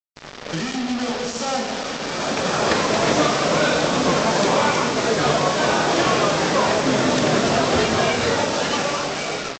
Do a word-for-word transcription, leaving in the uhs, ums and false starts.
Ligne numéro cinq.